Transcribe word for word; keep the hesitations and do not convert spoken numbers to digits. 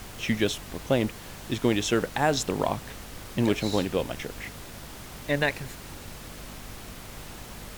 you just proclaimed, is going to serve as the rock in yes. which I'm going to build my church. And that can